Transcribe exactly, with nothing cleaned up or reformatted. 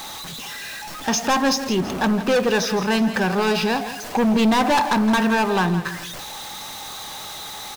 Està bastit amb pedra sorrenca roja combinada amb marbre blanc.